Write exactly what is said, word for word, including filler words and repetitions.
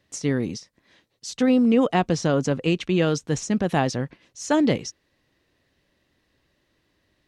series. Stream new episodes of H B O's The Sympathizer Sundays